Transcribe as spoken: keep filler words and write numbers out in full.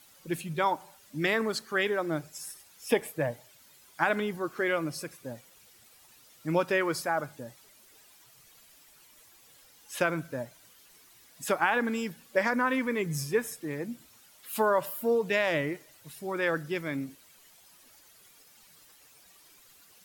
But if you don't, man was created on the sixth day. Adam and Eve were created on the sixth day. And what day was Sabbath day? Seventh day. So Adam and Eve, they had not even existed for a full day before they are given